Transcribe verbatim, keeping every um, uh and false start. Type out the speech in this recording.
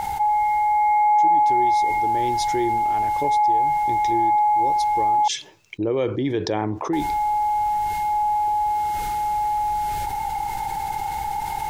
Tributaries of the main stream Anacostia include Watts Branch, Lower Beaver Dam Creek.